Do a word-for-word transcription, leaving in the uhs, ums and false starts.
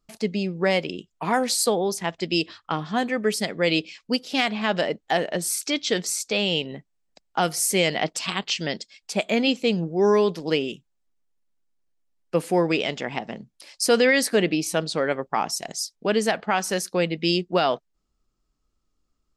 to be ready. Our souls have to be a hundred percent ready. We can't have a, a, a stitch of stain of sin, attachment to anything worldly before we enter heaven. So there is going to be some sort of a process. What is that process going to be? Well,